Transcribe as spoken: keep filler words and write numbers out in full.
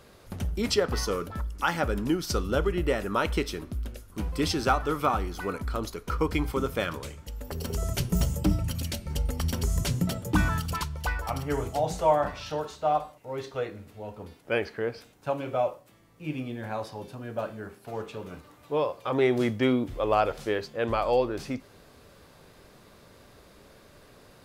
Each episode, I have a new celebrity dad in my kitchen who dishes out their values when it comes to cooking for the family. I'm here with all-star shortstop Royce Clayton. Welcome. Thanks, Chris. Tell me about eating in your household. Tell me about your four children. Well, I mean, we do a lot of fish, and my oldest, he